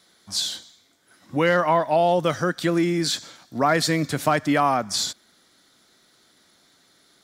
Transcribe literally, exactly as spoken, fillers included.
Where are all the Hercules rising to fight the odds?